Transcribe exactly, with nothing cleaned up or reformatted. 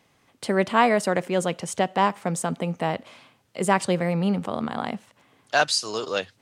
To retire sort of feels like to step back from something that is actually very meaningful in my life. Absolutely.